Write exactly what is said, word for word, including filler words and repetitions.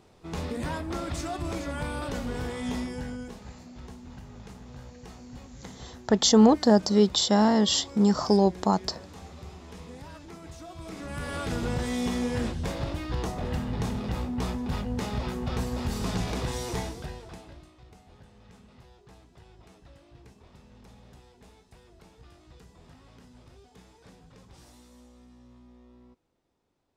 You have no trouble drowning me. Почему ты отвечаешь не хлопат?